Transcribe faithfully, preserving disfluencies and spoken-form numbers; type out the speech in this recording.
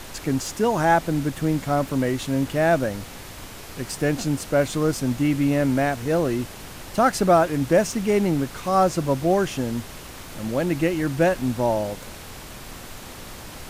can still happen between conformation and calving. Extension specialist and D V M Matt Hilly talks about investigating the cause of abortion and when to get your vet involved.